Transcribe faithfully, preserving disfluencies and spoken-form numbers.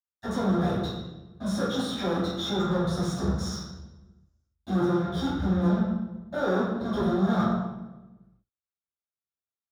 attenuate, in such a strait she had no assistance, either in keeping me or in giving me up.